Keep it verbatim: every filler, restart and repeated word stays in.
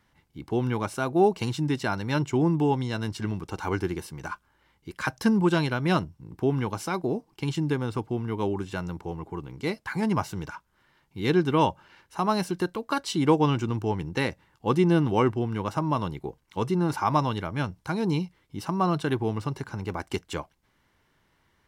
이 보험료가 싸고 갱신되지 않으면 좋은 보험이냐는 질문부터 답을 드리겠습니다. 이 같은 보장이라면 보험료가 싸고 갱신되면서 보험료가 오르지 않는 보험을 고르는 게 당연히 맞습니다. 예를 들어 사망했을 때 똑같이 일억 원을 주는 보험인데 어디는 월 보험료가 삼만 원이고 어디는 사만 원이라면 당연히 이 삼만 원짜리 보험을 선택하는 게 맞겠죠.